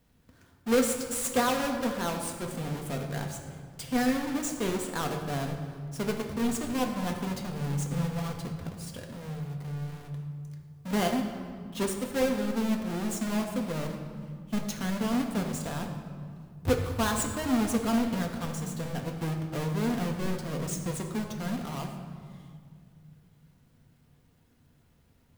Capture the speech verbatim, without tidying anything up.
List scoured the house for family photographs, tearing his face out of them so that the police would have nothing to lose in a wanted poster. Then, just before leaving a breeze north the wood, he turned on the photostat, put classical music on the intercom system that would loop over and over until it was physically turned off,